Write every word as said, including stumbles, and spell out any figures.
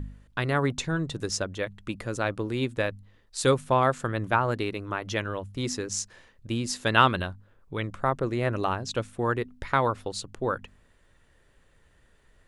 I now return to the subject because I believe that, so far from invalidating my general thesis, these phenomena, when properly analyzed, afford it powerful support.